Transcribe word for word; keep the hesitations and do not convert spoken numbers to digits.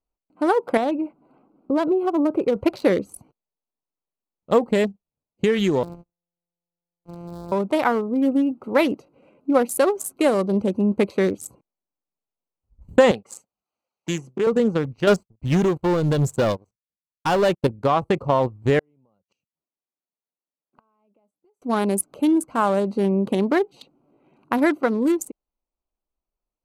Hello, Craig. Let me have a look at your pictures. Okay, here you are. Oh, they are really great. You are so skilled in taking pictures. Thanks. These buildings are just beautiful in themselves. I like the Gothic Hall very much. I guess this one is King's College in Cambridge. I heard from Lucy